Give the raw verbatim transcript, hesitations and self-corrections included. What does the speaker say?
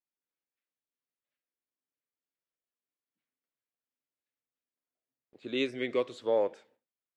Hier lesen wir in Gottes Wort.